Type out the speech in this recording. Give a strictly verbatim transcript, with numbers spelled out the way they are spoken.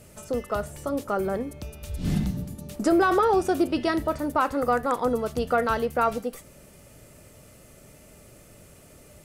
शुल्क संकलन। जुम्लामा औषधि विज्ञान पठन पाठन गर्न अनुमति। कर्णाली प्राविधिक